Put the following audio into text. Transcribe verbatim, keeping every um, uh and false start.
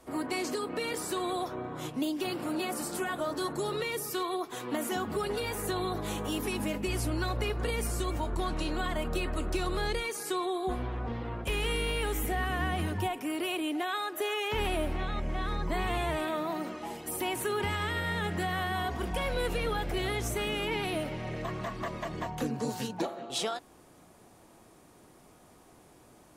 Desde o berço, ninguém conhece o struggle do começo, mas eu conheço, e viver disso não tem preço. Vou continuar aqui porque eu mereço. Eu sei o que é querer e não ter, não, censurada por quem me viu a crescer. Quem duvidou, já